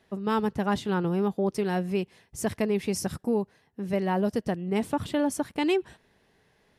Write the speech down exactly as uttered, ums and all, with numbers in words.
מה המטרה שלנו? האם אנחנו רוצים להביא שחקנים שישחקו ולהעלות את הנפח של השחקנים?